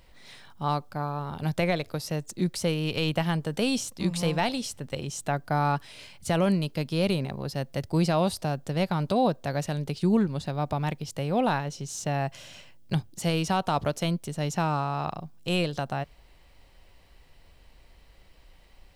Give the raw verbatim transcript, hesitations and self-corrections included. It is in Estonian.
aga noh, tegelikult see, et üks ei, ei tähenda teist, üks mm-hmm. ei välista teist, aga seal on ikkagi erinevus, et, et kui sa ostad vegan toot, aga seal näiteks julmuse vaba märgist ei ole, siis noh, see ei sada protsenti sa ei saa eeldada, et